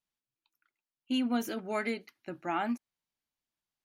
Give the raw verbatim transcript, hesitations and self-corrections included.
He was awarded the Bronze